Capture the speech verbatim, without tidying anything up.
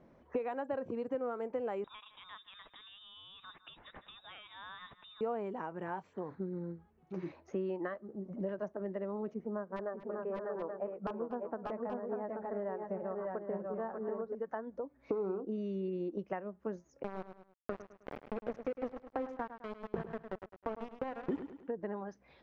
Qué ganas de recibirte nuevamente en la isla. El abrazo. Mm. Sí, na, nosotros también tenemos muchísimas ganas, porque ganas, no, eh, vamos bastante a cada día a carrera, pero por censura no hemos ido tanto, uh-huh. y, y claro, pues, eh, pues este paisaje que tenemos